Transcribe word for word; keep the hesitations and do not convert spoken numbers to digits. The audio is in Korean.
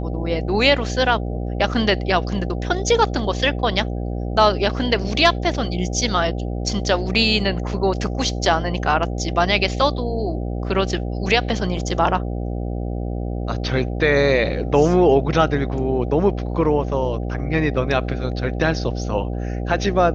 노예, 노예로 쓰라고. 야, 근데, 야, 근데 너 편지 같은 거 쓸 거냐? 나, 야, 근데 우리 앞에선 읽지 마. 진짜 우리는 그거 듣고 싶지 않으니까 알았지. 만약에 써도 그러지, 우리 앞에선 읽지 마라. 아, 절대 너무 오그라들고 너무 부끄러워서 당연히 너네 앞에서 절대 할 수 없어. 하지만